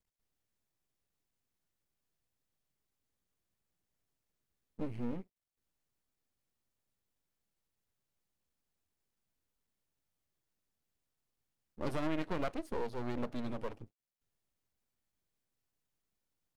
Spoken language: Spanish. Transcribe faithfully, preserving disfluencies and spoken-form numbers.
Ujú. ¿O sea, no viene con lápiz o solo el lápiz viene aparte?